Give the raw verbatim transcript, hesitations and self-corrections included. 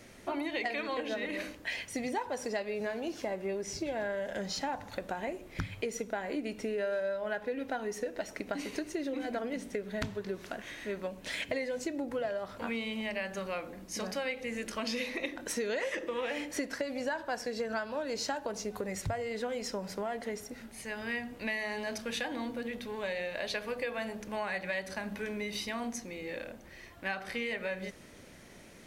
Dormir et que manger. C'est bizarre parce que j'avais une amie qui avait aussi un, un chat à peu près pareil. Et c'est pareil, il était, euh, on l'appelait le paresseux parce qu'il passait toutes ses journées à dormir. C'était vraiment beau de le poil. Mais bon, elle est gentille, Bouboule alors. Oui, elle est adorable. Surtout ouais. avec les étrangers. C'est vrai? Ouais. C'est très bizarre parce que généralement les chats, quand ils ne connaissent pas les gens, ils sont souvent agressifs. C'est vrai. Mais notre chat, non, pas du tout. Elle, à chaque fois qu'elle va être, bon, elle va être un peu méfiante, mais, euh, mais après, elle va vite.